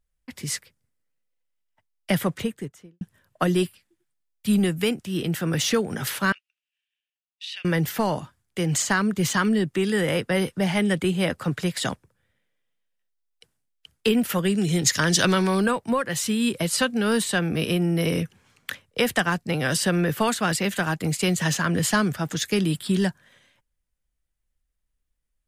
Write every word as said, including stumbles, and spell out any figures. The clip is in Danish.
faktisk er forpligtet til at lægge de nødvendige informationer frem, så man får den samme, det samlede billede af, hvad, hvad handler det her kompleks om. Inden for rimelighedens grænse. Og man må, nå, må da sige, at sådan noget som en øh, efterretninger, som Forsvarets efterretningstjeneste har samlet sammen fra forskellige kilder,